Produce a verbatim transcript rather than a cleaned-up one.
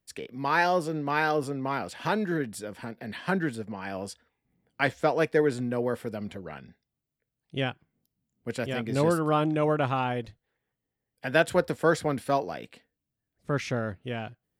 skate miles and miles and miles, hundreds of hun- and hundreds of miles. I felt like there was nowhere for them to run. Yeah. Which I yeah, think is nowhere just, to run, nowhere to hide. And that's what the first one felt like. For sure. Yeah.